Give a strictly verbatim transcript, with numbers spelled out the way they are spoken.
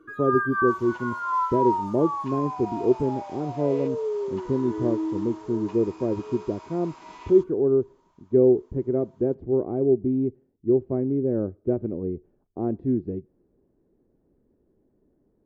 Private group location. That is March ninth. They'll be open on Harlem and Tinley Park, so make sure you go to private group dot com, place your order, go pick it up. That's where I will be. You'll find me there, definitely, on Tuesday.